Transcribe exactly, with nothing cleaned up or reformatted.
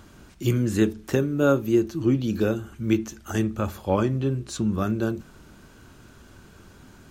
Im September wird Rüdiger mit ein paar Freunden zum Wandern